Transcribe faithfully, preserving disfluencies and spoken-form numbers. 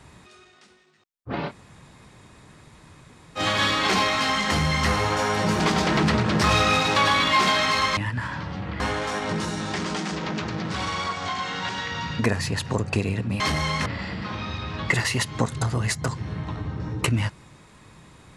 Gracias por quererme. Gracias por todo esto que me ha